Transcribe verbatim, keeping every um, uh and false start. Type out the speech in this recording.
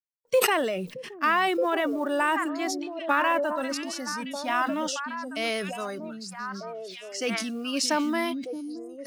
Τι θα λέει. Άι μωρέ μουρλάθηκες, παράτα το λες και σε ζητιάνος. Εδώ είμαστε. Ξεκινήσαμε.